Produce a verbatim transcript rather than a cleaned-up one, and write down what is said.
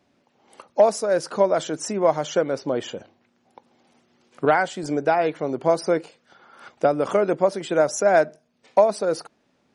Osa es kol asher tziva Hashem es Moshe. Rashi's medayik from the pasuk that the third the pasuk should have said Osa es